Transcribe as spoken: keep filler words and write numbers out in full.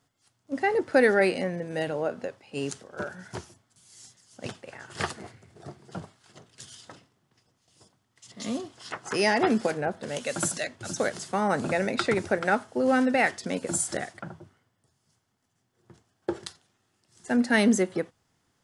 And kind of put it right in the middle of the paper, like that. Okay. See, I didn't put enough to make it stick. That's where it's falling. You got to make sure you put enough glue on the back to make it stick. Sometimes if you